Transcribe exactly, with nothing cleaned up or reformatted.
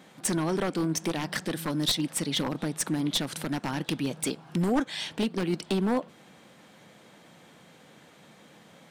Nationalrat und Direktor von der Schweizerischen Arbeitsgemeinschaft von den Berggebieten. Nur bleibt noch Leute immer